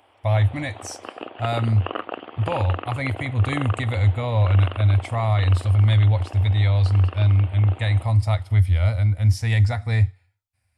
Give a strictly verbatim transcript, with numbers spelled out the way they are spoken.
five minutes. Um, but I think if people do give it a go and a, and a try and stuff, and maybe watch the videos and, and, and get in contact with you and, and see exactly